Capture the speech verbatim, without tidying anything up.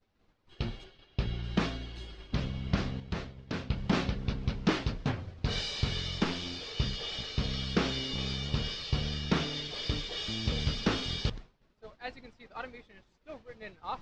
So as you can see, the automation is still written in off